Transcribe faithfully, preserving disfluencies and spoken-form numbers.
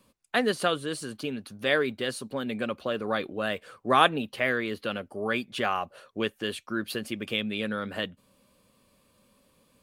And this tells this is a team that's very disciplined and going to play the right way. Rodney Terry has done a great job with this group since he became the interim head